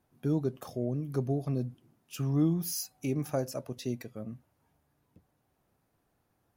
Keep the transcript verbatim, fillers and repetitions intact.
Birgit Krohn, geborene Drews, ebenfalls Apothekerin.